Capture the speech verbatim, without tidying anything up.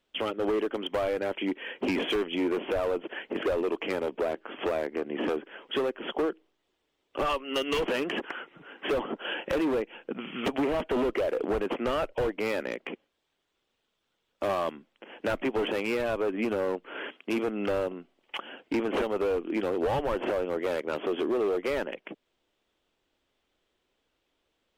And the waiter comes by, and after you, he served you the salads, he's got a little can of Black Flag, and he says, "Would you like a squirt?" Um, no, no thanks. So, anyway, th- we have to look at it. When it's not organic, um, now people are saying, yeah, but, you know, even um, even some of the, you know, Walmart's selling organic now, so is it really organic?